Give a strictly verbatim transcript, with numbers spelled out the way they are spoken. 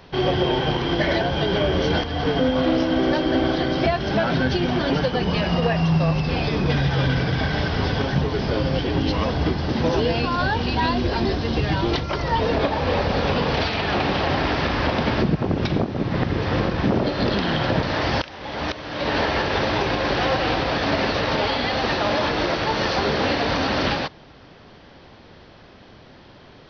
Jak trzeba wcisnąć to takie kółeczko.